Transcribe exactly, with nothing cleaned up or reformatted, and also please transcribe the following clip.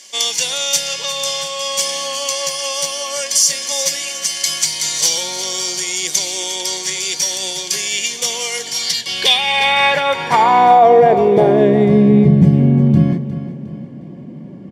of the Lord. Sing holy, holy, holy, holy Lord, God of power and might.